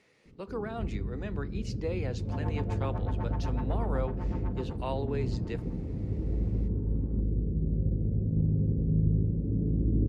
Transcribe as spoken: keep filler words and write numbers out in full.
Look around you. Remember, each day has plenty of troubles, but tomorrow is always different.